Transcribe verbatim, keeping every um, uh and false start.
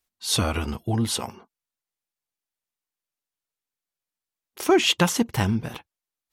Sören Olsson. Första september.